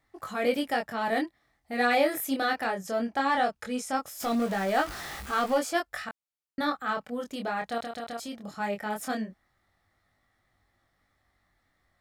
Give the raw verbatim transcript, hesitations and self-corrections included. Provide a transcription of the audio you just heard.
खडेरीका कारण रायलसीमाका जनता र कृषक समुदाय आवश्यक खाद्यान्न आपूर्तिबाट वञ्चित भएका छन्।